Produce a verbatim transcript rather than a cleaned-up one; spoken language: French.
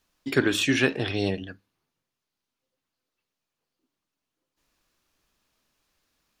que le sujet est réel.